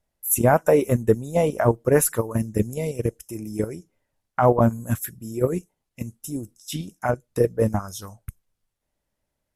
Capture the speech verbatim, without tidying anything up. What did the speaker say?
Sciataj endemiaj aŭ preskaŭ endemiaj reptilioj aŭ amfibioj en tiu ĉi altebenaĵo.